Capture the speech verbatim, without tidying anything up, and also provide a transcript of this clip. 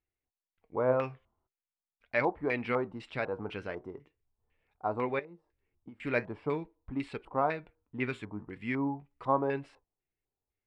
Well, I hope you enjoyed this chat as much as I did. As always, if you like the show, please subscribe, leave us a good review, comments.